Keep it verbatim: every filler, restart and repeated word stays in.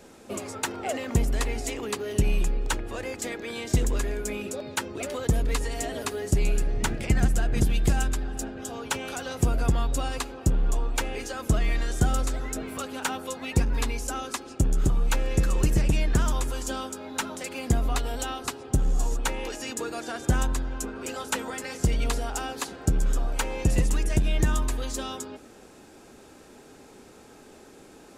In the midst of this shit we believe, for the championship with a ring, we put up, it's a hell of a scene. Can't not stop, bitch, we cop. Call the fuck out my pocket. Bitch, I'm flying the sauce. Fuck your offer, we got many sauces. Cause we taking off for sure, taking off all the losses. Pussy boy gon' try to stop, we gon' stay right that shit, use an option. Since we taking off for sure.